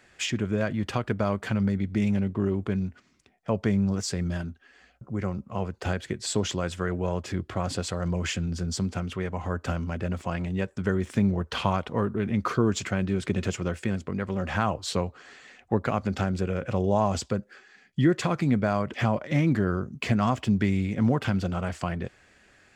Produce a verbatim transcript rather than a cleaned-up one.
shoot of that. You talked about kind of maybe being in a group and helping, let's say, men. We don't all the times get socialized very well to process our emotions. And sometimes we have a hard time identifying. And yet the very thing we're taught or encouraged to try and do is get in touch with our feelings, but we never learned how. So we're oftentimes at a, at a loss. But you're talking about how anger can often be, and more times than not, I find it,